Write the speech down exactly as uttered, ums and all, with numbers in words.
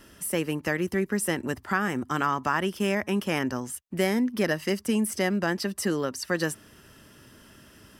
saving thirty-three percent with Prime on all body care and candles. Then get a fifteen-stem bunch of tulips for just